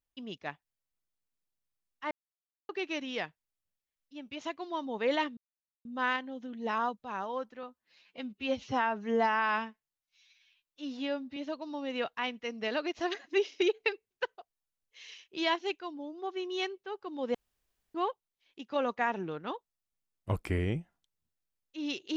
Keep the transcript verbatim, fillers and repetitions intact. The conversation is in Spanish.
química. Ay, lo que quería. Y empieza como a mover las manos de un lado para otro, empieza a hablar y yo empiezo como medio a entender lo que estaba diciendo y hace como un movimiento como de algo y colocarlo, ¿no? Ok. Y, y